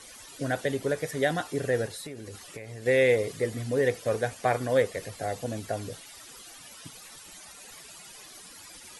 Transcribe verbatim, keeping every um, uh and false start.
una película que se llama Irreversible, que es de, del mismo director Gaspar Noé que te estaba comentando.